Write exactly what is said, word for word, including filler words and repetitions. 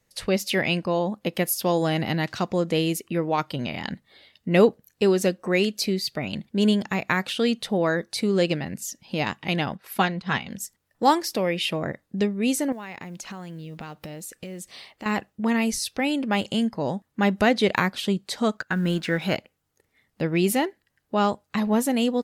twist your ankle, it gets swollen, and in a couple of days, you're walking again. Nope. It was a grade two sprain, meaning I actually tore two ligaments. Yeah, I know. Fun times. Long story short, the reason why I'm telling you about this is that when I sprained my ankle, my budget actually took a major hit. The reason? Well, I wasn't able